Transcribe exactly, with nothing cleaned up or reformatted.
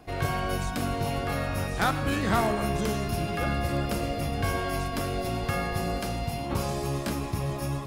Happy holiday.